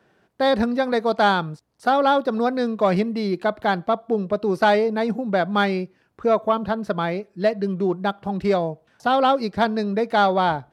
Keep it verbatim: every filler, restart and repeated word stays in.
แต่ถึงอย่างไรก็ตามชาวลาวจำนวนหนึ่งก็เห็นดีกับการปรับปรุงประตูไซในรูปแบบใหม่เพื่อความทันสมัยและดึงดูดนักท่องเที่ยวชาวลาวอีกท่านหนึ่งได้กล่าวว่า